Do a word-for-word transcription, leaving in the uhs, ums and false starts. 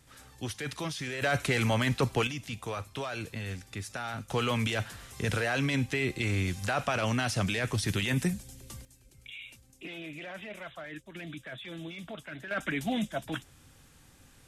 ¿Usted considera que el momento político actual en el que está Colombia eh, realmente eh, da para una asamblea constituyente? Eh, gracias, Rafael, por la invitación. Muy importante la pregunta, porque